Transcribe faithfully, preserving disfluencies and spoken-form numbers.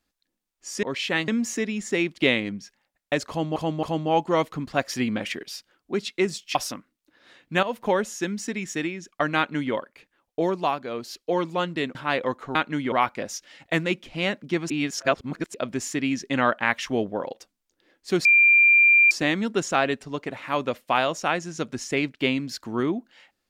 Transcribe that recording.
or SimCity saved games as Kolmogorov complexity measures, which is awesome. Now, of course, SimCity cities are not New York, or Lagos, or London, High, or not New York, and they can't give us the of the cities in our actual world. So Samuel decided to look at how the file sizes of the saved games grew